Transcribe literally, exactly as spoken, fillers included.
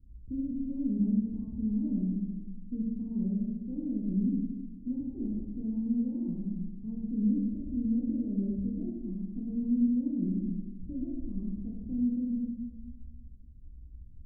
being stranded on Staten Island, whose father, still living, recollects Joanna well, as he used to come regularly to his house of a Monday morning to her task of cleansing